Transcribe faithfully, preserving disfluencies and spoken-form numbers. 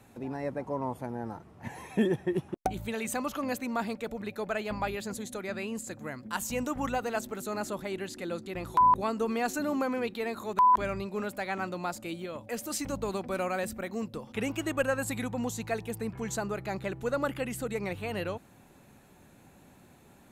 A ti nadie te conoce, nena. Y finalizamos con esta imagen que publicó Brian Myers en su historia de Instagram, haciendo burla de las personas o haters que los quieren joder. Cuando me hacen un meme me quieren joder, pero ninguno está ganando más que yo. Esto ha sido todo, pero ahora les pregunto, ¿creen que de verdad ese grupo musical que está impulsando Arcángel pueda marcar historia en el género?